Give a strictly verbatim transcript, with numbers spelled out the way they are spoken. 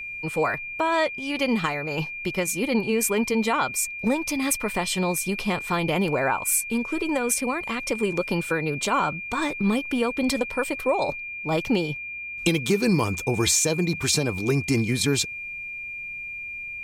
for. But you didn't hire me because you didn't use LinkedIn Jobs. LinkedIn has professionals you can't find anywhere else, including those who aren't actively looking for a new job, but might be open to the perfect role, like me. In a given month, over seventy percent of LinkedIn users